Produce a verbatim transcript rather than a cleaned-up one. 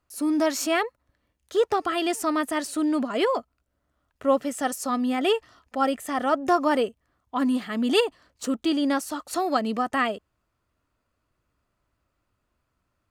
सुन्दरस्याम, के तपाईँले समाचार सुन्नुभयो? प्रोफेसर सौम्याले परीक्षा रद्द गरे अनि हामीले छुट्टी लिन सक्छौँ भनी बताए!